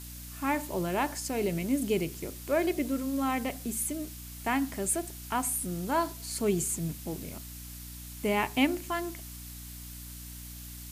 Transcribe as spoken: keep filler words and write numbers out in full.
harf olarak söylemeniz gerekiyor. Böyle bir durumlarda isimden kasıt aslında soy isim oluyor. Der Empfang